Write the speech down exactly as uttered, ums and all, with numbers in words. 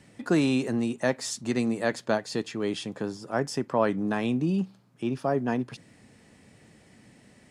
Typically in the X, getting the X back situation, because I'd say probably ninety, eighty-five, ninety percent